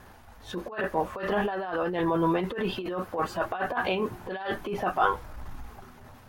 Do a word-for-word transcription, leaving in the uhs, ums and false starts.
Su cuerpo fue trasladado en el monumento erigido por Zapata en Tlaltizapán.